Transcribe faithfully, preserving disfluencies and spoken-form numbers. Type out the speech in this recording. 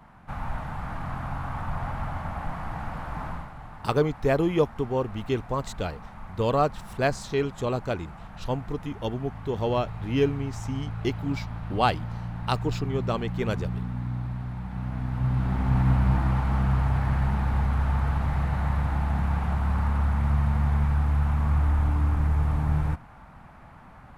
আগামী তেরোই অক্টোবর বিকেল পাঁচটায় দরাজ ফ্ল্যাশ সেল চলাকালীন সম্প্রতি অবমুক্ত হওয়া রিয়েলমি সি একুশ ওয়াই আকর্ষণীয় দামে কেনা যাবে